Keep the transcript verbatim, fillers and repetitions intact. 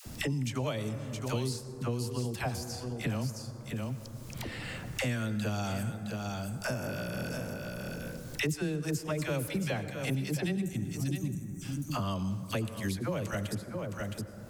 enjoy those those little tests, you know, you know, and, uh, and uh, uh, it's a it's like a feedback, and it's an it's an um, like years ago I practiced ago I practiced.